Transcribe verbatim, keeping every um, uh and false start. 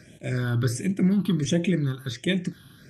آه، بس انت ممكن بشكل من الاشكال